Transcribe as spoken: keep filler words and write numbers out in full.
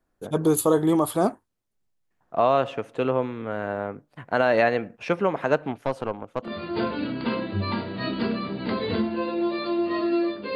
تحب تتفرج ليهم افلام؟ اه شفت لهم آه، انا يعني بشوف لهم حاجات منفصلة من فترة.